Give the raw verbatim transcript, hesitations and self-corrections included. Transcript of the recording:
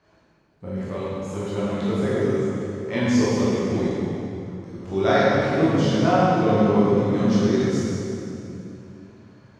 במקווה הסרט שלנו מתעסק בזה, אין סוף למיפוי. ואולי כאילו בשינה, כולם רואים בדמיון שלי,